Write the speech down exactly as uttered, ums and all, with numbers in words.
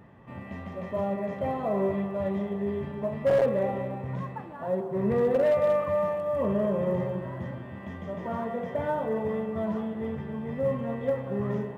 Kapag ang tao'y mahilig magbola ay bolero. Kapag ang tao'y mahilig uminom ng Yakult